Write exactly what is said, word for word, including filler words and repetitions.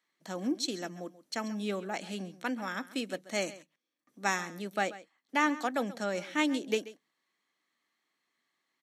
Thống chỉ là một trong nhiều loại hình văn hóa phi vật thể, và như vậy đang có đồng thời hai nghị định.